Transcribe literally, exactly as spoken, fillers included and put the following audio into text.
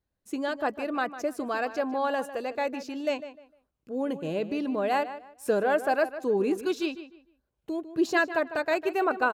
मिक्सिंगाखातीर मातशें सुमाराचें मोल आसतलें काय दिशिल्लें, पूण हें बिल म्हळ्यार सरळसरळ चोरीच कशी. तूं पिश्यांत काडटा काय कितें म्हाका?